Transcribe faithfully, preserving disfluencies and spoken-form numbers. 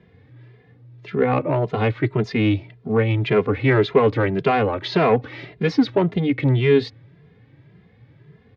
throughout all the high frequency range over here as well during the dialogue. So this is one thing you can use